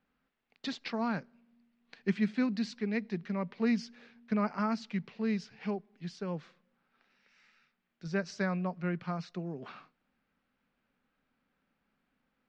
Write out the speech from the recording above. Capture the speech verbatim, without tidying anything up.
Just try it. If you feel disconnected, can I please, can I ask you, please help yourself? Does that sound not very pastoral?